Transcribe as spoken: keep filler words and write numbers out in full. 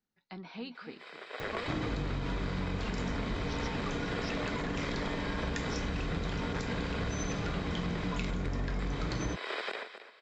and Hay Creek.